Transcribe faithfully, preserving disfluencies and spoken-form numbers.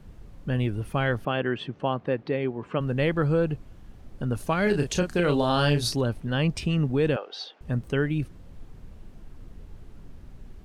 Many of the firefighters who fought that day were from the neighborhood, and the fire that took their lives left nineteen widows and thirty